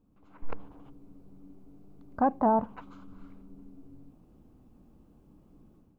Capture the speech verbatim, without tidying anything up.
Катар.